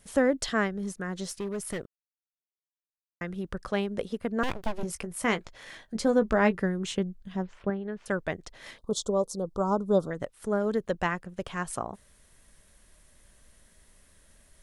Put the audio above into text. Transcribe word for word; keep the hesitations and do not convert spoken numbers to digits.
third time his majesty was sent. He proclaimed that he could not give his consent until the bridegroom should have slain a serpent, which dwelt in a broad river that flowed at the back of the castle.